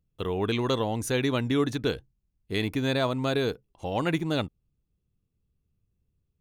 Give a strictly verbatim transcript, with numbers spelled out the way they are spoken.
റോഡിലൂടെ റോങ് സൈഡീ വണ്ടി ഓടിച്ചിട്ട് എനിക്ക് നേരെ അവന്മാര് ഹോൺ അടിക്കുന്ന കണ്ട്.